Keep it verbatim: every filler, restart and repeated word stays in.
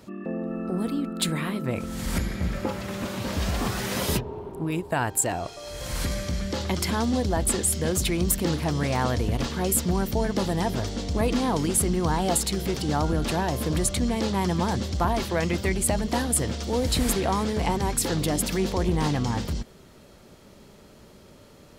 What are you driving? We thought so. At Tom Wood Lexus, those dreams can become reality at a price more affordable than ever. Right now, lease a new I S two fifty all-wheel drive from just two hundred ninety-nine dollars a month. Buy for under thirty-seven thousand dollars. Or choose the all-new N X from just three hundred forty-nine dollars a month.